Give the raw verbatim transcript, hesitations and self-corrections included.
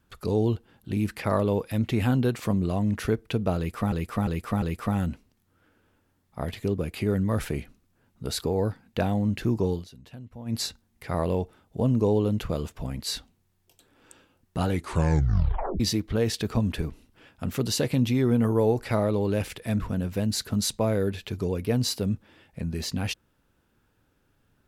Goal leave Carlow empty-handed from long trip to Ballycran. Article by Kieran Murphy. The score, Down two goals and ten points. Carlow one goal and twelve points. Ballycran. Easy place to come to. And for the second year in a row, Carlow left empty when events conspired to go against them in this national